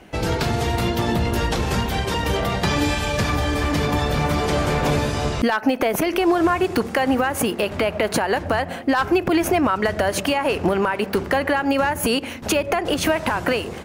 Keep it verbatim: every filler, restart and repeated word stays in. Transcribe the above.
लाखनी तहसील के मुलमाड़ी तुपकर निवासी एक ट्रैक्टर चालक पर लाखनी पुलिस ने मामला दर्ज किया है। मुलमाड़ी तुपकर ग्राम निवासी चेतन ईश्वर ठाकरे